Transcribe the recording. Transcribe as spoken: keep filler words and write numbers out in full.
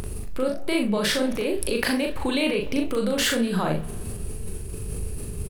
প্রত্যেক বসন্তে এখানে ফুলের একটি প্রদর্শনী হয়।